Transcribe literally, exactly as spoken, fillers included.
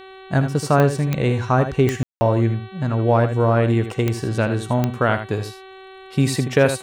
Emphasizing a high patient volume and a wide variety of cases at his own practice, he suggests